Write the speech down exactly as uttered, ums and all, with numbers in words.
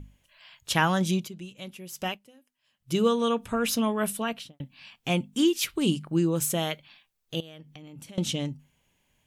challenge you to be introspective, do a little personal reflection, and each week we will set an, an intention